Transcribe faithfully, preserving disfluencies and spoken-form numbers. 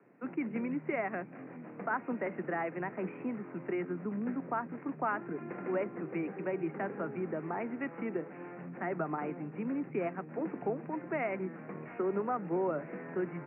Duque de Mini Sierra. Faça um test drive na caixinha de surpresas do Mundo quatro por quatro, o S U V que vai deixar sua vida mais divertida. Saiba mais em jimny sierra ponto com ponto br. Tô numa boa. Tô de